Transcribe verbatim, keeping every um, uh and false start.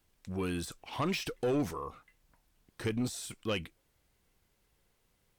was hunched over, couldn't, like,